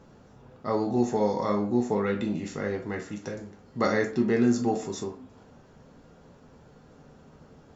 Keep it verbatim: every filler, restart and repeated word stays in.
I will go for I will go for riding if I have my free time but I have to balance both also